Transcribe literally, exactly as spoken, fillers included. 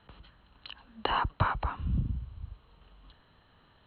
да папа